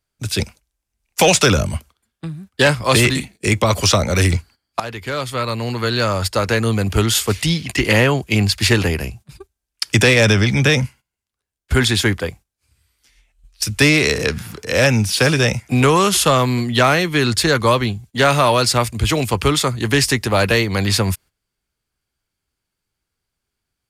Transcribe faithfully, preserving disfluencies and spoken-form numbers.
ting. Forestiller jeg mig. Mm-hmm. Ja, også det er fordi... ikke bare croissanter det hele. Nej, det kan også være, at der er nogen, der vælger at starte dagen ud med en pølse, fordi det er jo en speciel dag i dag. I dag er det hvilken dag? Pølse i svøbdag. Så det er en særlig dag? Noget, som jeg vil til at gå op i. Jeg har jo altid haft en passion for pølser. Jeg vidste ikke, det var i dag, men ligesom...